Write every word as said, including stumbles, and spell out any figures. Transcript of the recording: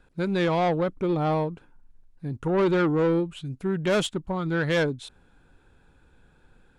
Then they all wept aloud, and tore their robes, and threw dust upon their heads.